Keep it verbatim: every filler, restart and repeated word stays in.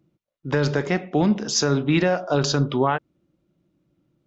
Des d'aquest punt s'albira el santuari.